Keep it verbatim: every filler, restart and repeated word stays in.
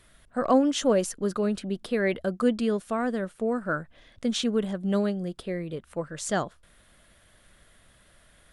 Her own choice was going to be carried a good deal farther for her than she would have knowingly carried it for herself.